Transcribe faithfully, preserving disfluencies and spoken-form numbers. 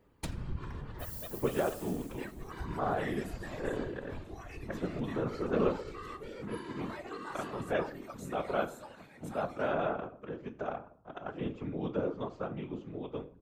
Dopo già tutto, mai eh, essa mudança dela acontece, dá para dá para evitar. A gente muda, os nossos amigos mudam,